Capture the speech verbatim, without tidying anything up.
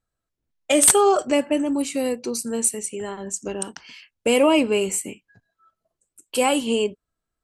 Eso depende mucho de tus necesidades, ¿verdad? Pero hay veces que hay gente